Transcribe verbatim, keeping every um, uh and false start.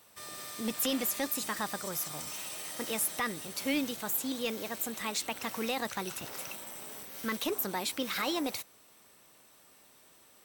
Mit zehn- bis vierzigfacher Vergrößerung. Und erst dann enthüllen die Fossilien ihre zum Teil spektakuläre Qualität. Man kennt zum Beispiel Haie mit